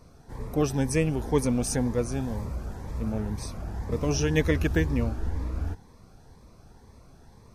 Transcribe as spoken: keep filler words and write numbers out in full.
Кожны дзень выходзім у сем гадзінаў і молімся. Это уже некалькі тыдняў.